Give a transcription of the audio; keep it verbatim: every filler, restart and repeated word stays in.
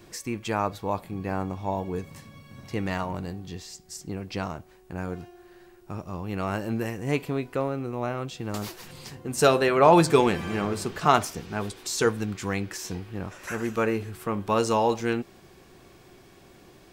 Steve Jobs walking down the hall with Tim Allen and just, you know, John. And I would, uh-oh, you know, and then, hey, can we go in the lounge, you know? And, and so they would always go in, you know, it was so constant. And I would serve them drinks and, you know, everybody from Buzz Aldrin